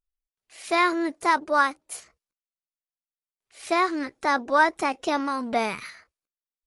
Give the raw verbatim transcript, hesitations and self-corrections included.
Ferme ta boîte. Ferme ta boîte à camembert.